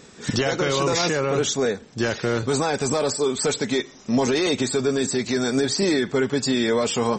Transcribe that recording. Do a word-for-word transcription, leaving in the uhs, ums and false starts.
Дякую, що до нас прийшли. Дякую. Ви знаєте, зараз все ж таки, може є якісь одиниці, які не всі перипетії вашого